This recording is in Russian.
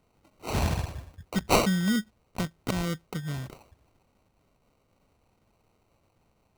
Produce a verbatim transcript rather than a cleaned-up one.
Вот такая тварь.